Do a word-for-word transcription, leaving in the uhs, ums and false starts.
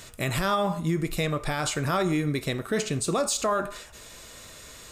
and how you became a pastor and how you even became a Christian. So let's start